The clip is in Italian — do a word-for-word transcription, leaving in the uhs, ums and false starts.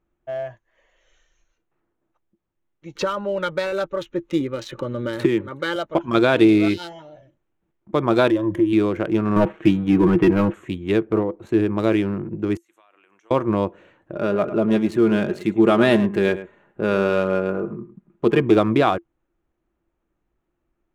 eh, diciamo una bella prospettiva, secondo me, Sì, una bella poi prospettiva. magari, poi magari anche io, cioè io non ho figli come te, non ho figlie, però se magari un- dovessi farle un giorno, eh, la, la mia visione sicuramente eh, potrebbe cambiare.